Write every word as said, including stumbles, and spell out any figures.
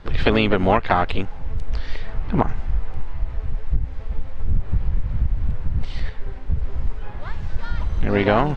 Feeling even more cocky. Come on. Here we go.